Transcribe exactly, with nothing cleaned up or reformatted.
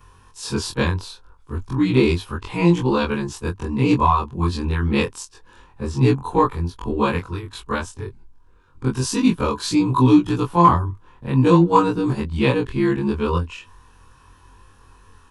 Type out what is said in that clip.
suspense for three days for tangible evidence that the nabob was in their midst, as Nib Corkins poetically expressed it. But the city folk seemed glued to the farm, and no one of them had yet appeared in the village.